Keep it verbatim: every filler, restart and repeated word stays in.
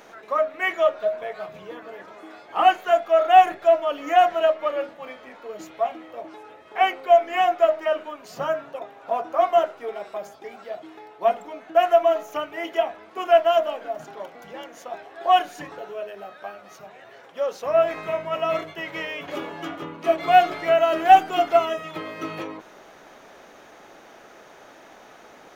conmigo te pega fiebre. Has de correr como liebre por el puritito espanto. Encomiéndate a algún santo o tómate una pastilla o algún té de manzanilla. Tú de nada hagas confianza por si te duele la panza. Yo soy como la ortiguilla que cualquiera le hago daño.